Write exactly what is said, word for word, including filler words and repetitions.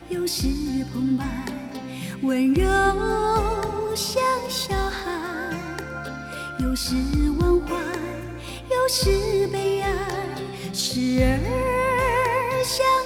有时澎湃，温柔像小孩，有时忘怀，有时悲哀，时而像